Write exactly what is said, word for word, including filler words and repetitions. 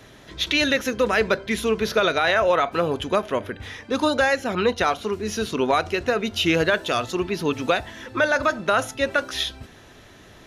Steel देख सकते हो भाई बत्तीस सौ रुपीज़ का लगाया और अपना हो चुका प्रॉफिट। देखो गाइस हमने चार सौ रुपीज़ से शुरुआत किए थे, अभी छः हज़ार चार सौ रुपीज़ हो चुका है। मैं लगभग दस के तक